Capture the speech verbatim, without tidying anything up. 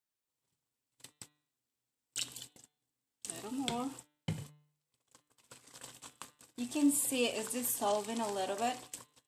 A little more. You can see it's dissolving a little bit.